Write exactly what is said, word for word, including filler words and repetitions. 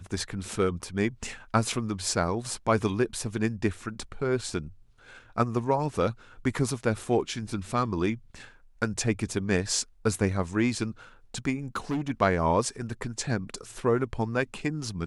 this confirmed to me, as from themselves, by the lips of an indifferent person, and the rather because of their fortunes and family, and take it amiss, as they have reason, to be included by ours in the contempt thrown upon their kinsmen.